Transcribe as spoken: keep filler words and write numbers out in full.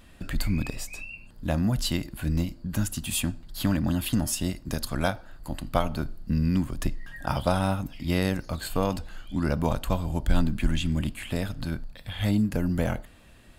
plutôt modeste. La moitié venait d'institutions qui ont les moyens financiers d'être là quand on parle de nouveautés. Harvard, Yale, Oxford ou le laboratoire européen de biologie moléculaire de Heidelberg.